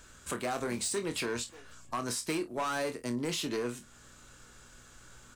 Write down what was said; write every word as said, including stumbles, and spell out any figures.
for gathering signatures on the statewide initiative